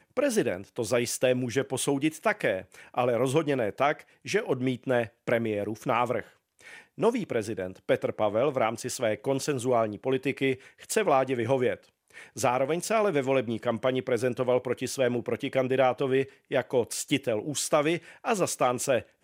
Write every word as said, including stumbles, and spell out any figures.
Prezident to zajisté může posoudit také, ale rozhodně ne tak, že odmítne premiérův návrh. Nový prezident Petr Pavel v rámci své konsenzuální politiky chce vládě vyhovět. Zároveň se ale ve volební kampani prezentoval proti svému protikandidátovi jako ctitel ústavy a zastánce